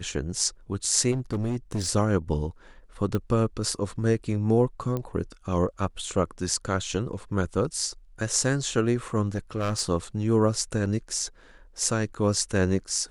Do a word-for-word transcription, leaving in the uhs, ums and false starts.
actions which seem to me desirable for the purpose of making more concrete our abstract discussion of methods, essentially from the class of neurasthenics, psychoasthenics,